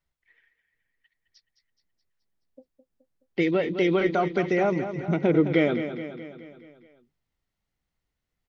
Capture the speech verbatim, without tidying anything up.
Table table top पे थे हम रुक गए हम।